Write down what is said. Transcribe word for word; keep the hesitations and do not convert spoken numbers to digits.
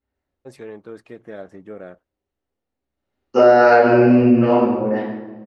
Canción entonces que te hace llorar. Ah, no, no,